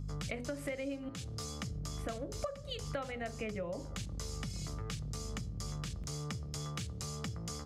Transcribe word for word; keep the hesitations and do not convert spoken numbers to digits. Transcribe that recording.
Estos seres son un poquito menor que yo.